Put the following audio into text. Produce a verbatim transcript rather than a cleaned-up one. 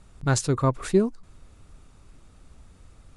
Master Copperfield?